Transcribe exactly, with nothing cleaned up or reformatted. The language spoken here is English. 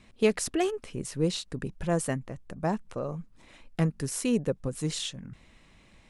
He explained his wish to be present at the battle and to see the position.